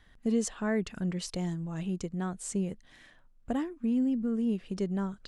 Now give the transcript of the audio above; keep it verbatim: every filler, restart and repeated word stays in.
It is hard to understand why he did not see it, but I really believe he did not.